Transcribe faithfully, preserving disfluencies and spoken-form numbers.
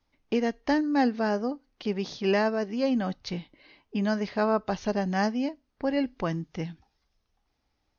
Era tan malvado que vigilaba día y noche y no dejaba pasar a nadie por el puente.